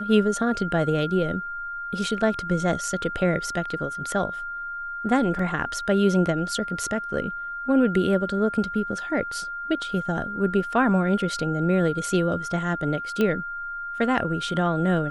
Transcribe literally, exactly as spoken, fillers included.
He was haunted by the idea. He should like to possess such a pair of spectacles himself. Then, perhaps, by using them circumspectly, one would be able to look into people's hearts, which, he thought, would be far more interesting than merely to see what was to happen next year. For that we should all know